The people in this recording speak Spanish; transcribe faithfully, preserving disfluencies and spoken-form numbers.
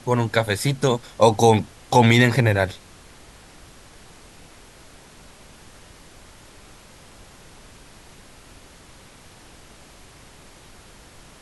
¿Con un cafecito o con comida en general?